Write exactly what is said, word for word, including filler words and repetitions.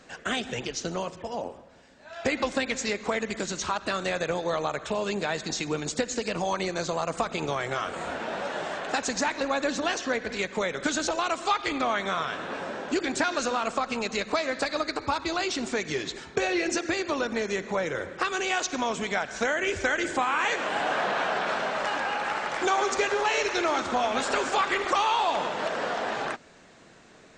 I think it's the North Pole. People think it's the equator because it's hot down there. They don't wear a lot of clothing. Guys can see women's tits. They get horny, and there's a lot of fucking going on. That's exactly why there's less rape at the equator, because there's a lot of fucking going on. You can tell there's a lot of fucking at the equator. Take a look at the population figures. Billions of people live near the equator. How many Eskimos we got? thirty? thirty-five? No one's getting laid at the North Pole. It's too fucking cold.